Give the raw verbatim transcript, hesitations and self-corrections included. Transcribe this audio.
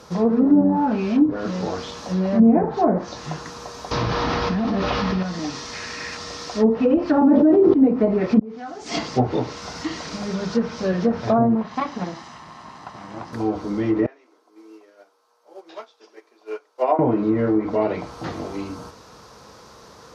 Go to Hawaii. Air Force. In the Air Force. Well, that should be on there. Okay, so how much money did you make that year? Can you tell us? It was just, uh, just buying a hat. I don't know if we made any, but we, uh, oh, we must have, because the following year we bought a, we